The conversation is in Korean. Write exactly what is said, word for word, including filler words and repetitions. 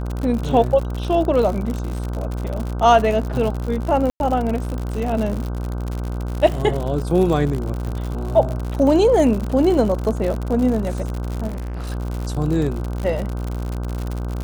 적어도 추억으로 남길 수 있을 것 같아요. 아, 내가 그런 불타는 사랑을 했었지 하는. 아, 좋은 마인드인 것 같아요. 아. 어, 본인은 본인은 어떠세요? 본인은 약간 아, 저는 네.